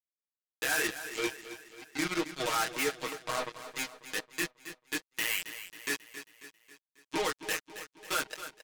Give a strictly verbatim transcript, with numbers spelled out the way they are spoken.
That is a beautiful idea for the Father that this, this, this day, this, this, Lord, that Sunday,